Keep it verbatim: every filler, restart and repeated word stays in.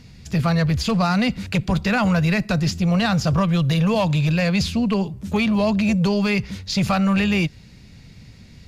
Stefania Pezzopane, che porterà una diretta testimonianza proprio dei luoghi che lei ha vissuto, quei luoghi dove si fanno le leggi.